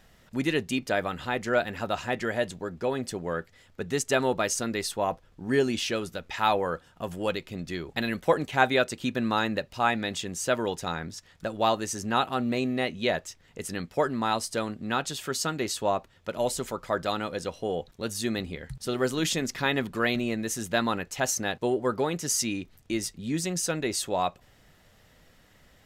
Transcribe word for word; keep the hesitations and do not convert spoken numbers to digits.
We did a deep dive on Hydra and how the Hydra heads were going to work, but this demo by SundaySwap really shows the power of what it can do. And an important caveat to keep in mind that Pi mentioned several times, that while this is not on mainnet yet, it's an important milestone not just for SundaySwap, but also for Cardano as a whole. Let's zoom in here. So the resolution is kind of grainy and this is them on a testnet, but what we're going to see is using SundaySwap,